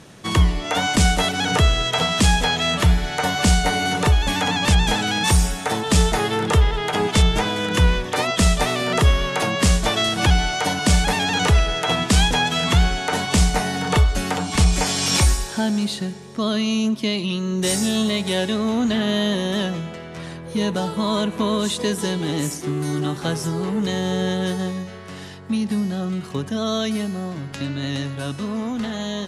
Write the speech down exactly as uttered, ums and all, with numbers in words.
همیشه با این که این دل نگرونه، یه بهار پشت زمستون و خزونه، میدونم خدای ما که مهربونه.